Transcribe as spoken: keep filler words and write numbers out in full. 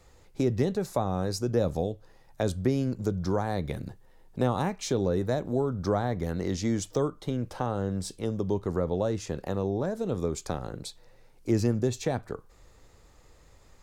He identifies the devil as being the dragon. Now, actually, that word dragon is used thirteen times in the book of Revelation, and eleven of those times is in this chapter.